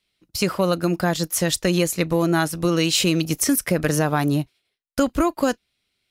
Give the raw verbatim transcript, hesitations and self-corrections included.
Психологам кажется, что если бы у нас было еще и медицинское образование, то проку от